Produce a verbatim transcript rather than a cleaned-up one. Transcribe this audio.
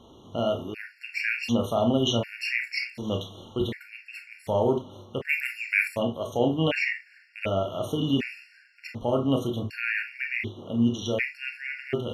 uh, and their families, and that we can forward the funding. Uh, I feel important if we can, and you deserve